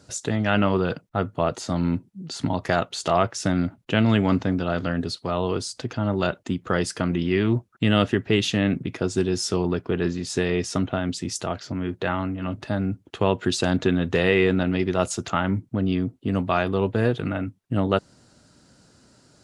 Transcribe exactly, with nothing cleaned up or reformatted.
Sting, I know that I've bought some small cap stocks, and generally one thing that I learned as well was to kind of let the price come to you. You know, if you're patient, because it is so liquid, as you say, sometimes these stocks will move down, you know, ten, twelve percent in a day. And then maybe that's the time when you, you know, buy a little bit and then, you know, let